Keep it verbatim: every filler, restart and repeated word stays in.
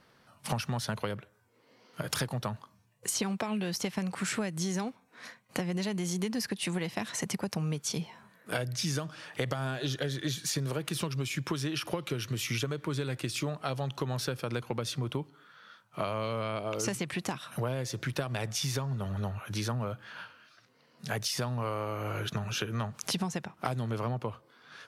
Franchement, c'est incroyable. Euh, très content. Si on parle de Stéphane Couchot à dix ans, t'avais déjà des idées de ce que tu voulais faire ? C'était quoi ton métier ? À dix ans, eh ben, c'est une vraie question que je me suis posée. Je crois que je me suis jamais posé la question avant de commencer à faire de l'acrobatie moto. Euh, Ça, c'est plus tard. Ouais, c'est plus tard, mais à dix ans, non, non. À dix ans, euh, à dix ans, euh, non, je, non. Tu pensais pas ? Ah non, mais vraiment pas.